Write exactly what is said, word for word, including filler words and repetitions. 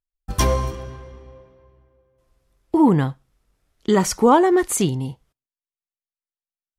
uno. La scuola Mazzini.